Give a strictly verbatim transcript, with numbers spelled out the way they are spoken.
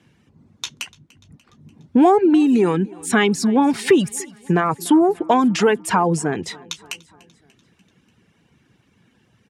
One million times one-fifth na two hundred thousand.